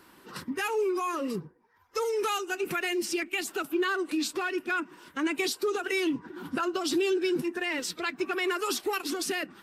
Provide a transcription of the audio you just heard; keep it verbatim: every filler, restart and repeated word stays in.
d'un gol, d'un gol de diferència aquesta final històrica en aquest u d'abril del dos mil vint-i-tres, pràcticament a dos quarts de set.